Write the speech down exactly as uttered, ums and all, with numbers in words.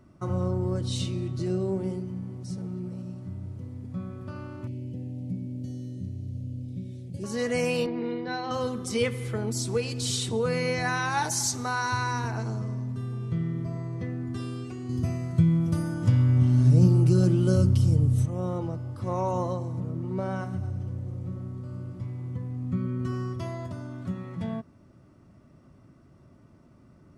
Mama, what you doing to me? 'Cause it ain't no difference which way I smile. I ain't good looking from a quarter mile.